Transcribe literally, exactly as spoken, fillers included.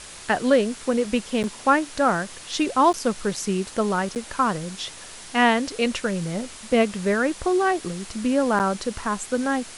At length, when it became quite dark, she also perceived the lighted cottage, and, entering it, begged very politely to be allowed to pass the night